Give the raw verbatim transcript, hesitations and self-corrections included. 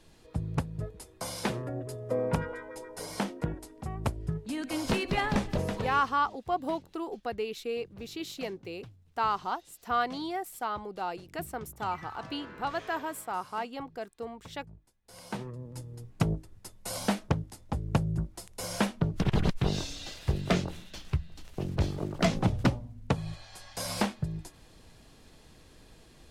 याः उपभोक्तृ उपदेशे विशिष्यन्ते ताः स्थानीय सामुदायिक संस्थाः अपि भवतः साहाय्यं कर्तुं शक्